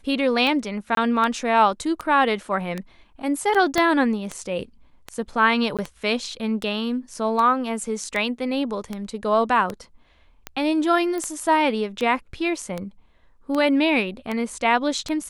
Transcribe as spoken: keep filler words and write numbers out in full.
Peter Lambton found Montreal too crowded for him and settled down on the estate, supplying it with fish and game so long as his strength enabled him to go about, and enjoying the society of Jack Pearson, who had married and established himself